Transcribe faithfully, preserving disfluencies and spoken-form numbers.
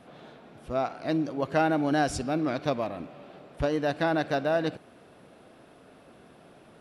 فعند وكان مناسبا معتبرا، فإذا كان كذلك